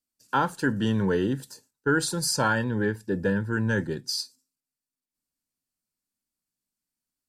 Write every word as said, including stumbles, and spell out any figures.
After being waived, Person signed with the Denver Nuggets.